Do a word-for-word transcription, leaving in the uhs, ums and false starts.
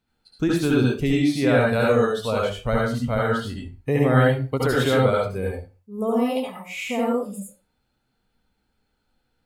Please visit K U C I dot org slash privacy piracy. Hey, Mari, what's our show about today? Lloyd, our show is